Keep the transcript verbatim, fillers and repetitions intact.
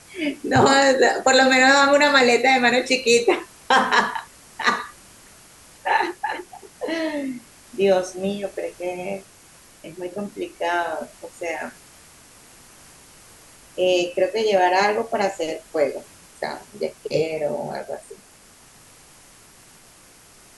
No, por lo menos dame una maleta de mano chiquita. Dios mío, pero es que es, es muy complicado. O sea, eh, creo que llevar algo para hacer fuego. O sea, un yesquero o algo así.